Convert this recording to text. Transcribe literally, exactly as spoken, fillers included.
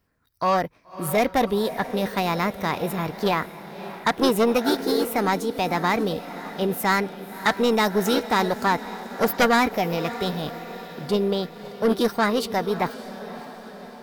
اور زر پر بھی اپنے خیالات کا اظہار کیا۔ اپنی زندگی کی سماجی پیداوار میں انسان اپنے ناگزیر تعلقات استوار کرنے لگتے ہیں، جن میں ان کی خواہش کا بھی دخل